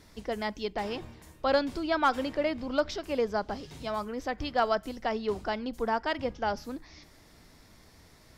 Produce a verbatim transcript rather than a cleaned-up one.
करण्यात येत आहे, परंतु या मागणीकडे दुर्लक्ष केले जात आहे। या मागणीसाठी गावातील काही युवकांनी पुढाकार घेतला असून